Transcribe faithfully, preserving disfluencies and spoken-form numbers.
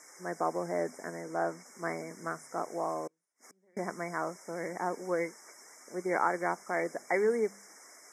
my bobbleheads, and I love my mascot walls, either at my house or at work, with your autograph cards. I really